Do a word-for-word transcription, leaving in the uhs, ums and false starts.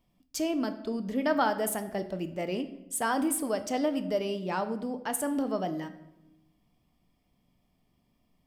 ಛೆ ಮತ್ತು ದೃಢವಾದ ಸಂಕಲ್ಪವಿದ್ದರೆ, ಸಾಧಿಸುವ ಛಲವಿದ್ದರೆ ಯಾವುದೂ ಅಸಂಭವವಲ್ಲ.